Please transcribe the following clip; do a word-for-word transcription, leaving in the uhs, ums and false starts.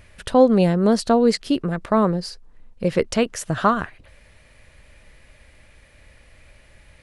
told me I must always keep my promise, if it takes the hide.